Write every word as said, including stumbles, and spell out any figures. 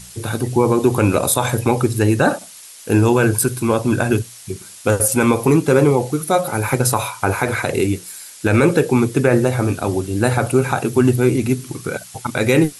اتحاد الكوره برضه كان الاصح في موقف زي ده، اللي هو الست نقط من الاهلي والترجي. بس لما تكون انت باني موقفك على حاجه صح، على حاجه حقيقيه، لما انت تكون متبع اللائحه من اول، اللائحه بتقول حق كل فريق يجيب حكام اجانب